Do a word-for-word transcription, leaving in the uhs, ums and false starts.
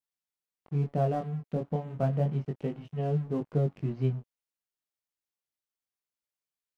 Kuih Talam Tepong Pandan is a traditional local cuisine.